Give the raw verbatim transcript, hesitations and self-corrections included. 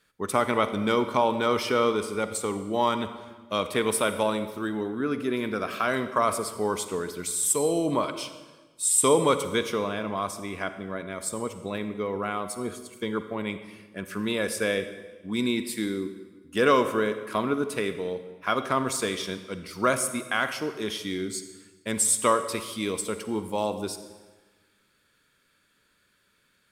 We're talking about the No Call, No Show. This is episode one of Tableside Volume three. We're really getting into the hiring process horror stories. There's so much, so much vitriol and animosity happening right now, so much blame to go around, so much finger pointing. And for me, I say, we need to get over it, come to the table, have a conversation, address the actual issues, and start to heal, start to evolve this